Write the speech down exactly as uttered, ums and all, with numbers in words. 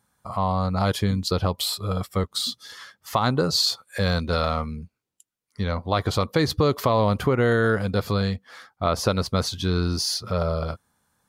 on iTunes. That helps uh, folks find us, and um, you know, like us on Facebook, follow on Twitter, and definitely uh, send us messages uh,